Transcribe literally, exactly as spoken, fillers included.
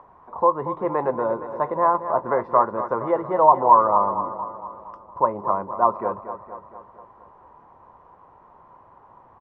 closer. He came in in the second half at the very start of it, so he had, he had a lot more um, playing time. That was good.